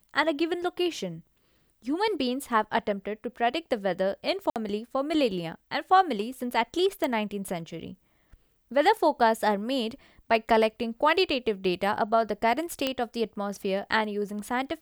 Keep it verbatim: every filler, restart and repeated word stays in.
and a given location. Human beings have attempted to predict the weather informally for millennia and formally since at least the nineteenth century. Weather forecasts are made by collecting quantitative data about the current state of the atmosphere and using scientific